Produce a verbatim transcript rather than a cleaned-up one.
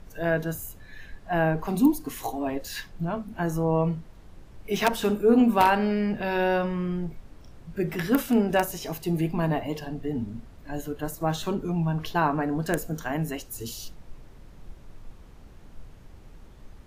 äh, des äh, Konsums gefreut. Ne? Also ich habe schon irgendwann ähm, begriffen, dass ich auf dem Weg meiner Eltern bin. Also das war schon irgendwann klar. Meine Mutter ist mit dreiundsechzig